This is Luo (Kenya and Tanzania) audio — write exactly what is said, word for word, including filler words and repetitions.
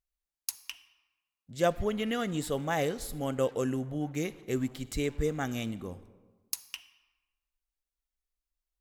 Japuonj ne onyiso Miles mondo oluw buge e wi kitepe mang'enygo.